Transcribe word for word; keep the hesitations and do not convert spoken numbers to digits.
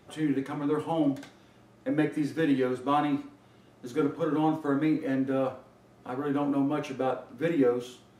opportunity to come in their home and make these videos. Bonnie is going to put it on for me, and uh, I really don't know much about videos,